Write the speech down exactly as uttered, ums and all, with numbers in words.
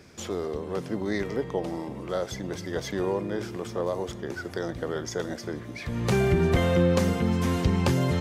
Retribuirle con las investigaciones, los trabajos que se tengan que realizar en este edificio.